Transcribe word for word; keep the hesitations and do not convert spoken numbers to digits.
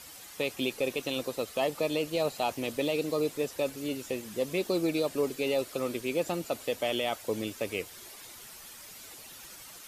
पे क्लिक करके चैनल को सब्सक्राइब कर लीजिए और साथ में बेल आइकन को भी प्रेस कर दीजिए, जिससे जब भी कोई वीडियो अपलोड किया जाए उसका नोटिफिकेशन सबसे पहले आपको मिल सके।